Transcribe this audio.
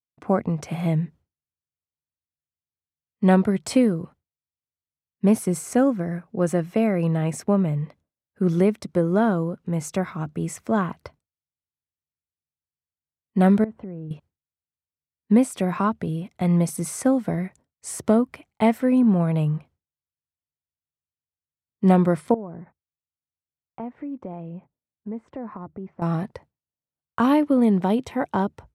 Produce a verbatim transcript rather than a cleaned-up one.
important to him. Number two, Missus Silver was a very nice woman who lived below Mister Hoppy's flat. Number three, Mister Hoppy and Missus Silver spoke every morning. Number four, every day Mister Hoppy thought, I will invite her up